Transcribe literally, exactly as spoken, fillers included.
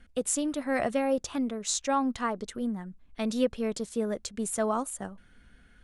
It seemed to her a very tender, strong tie between them, and he appeared to feel it to be so also.